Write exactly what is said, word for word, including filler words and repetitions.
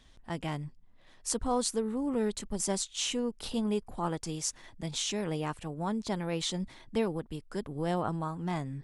Again, suppose the ruler to possess true kingly qualities, then surely after one generation there would be goodwill among men.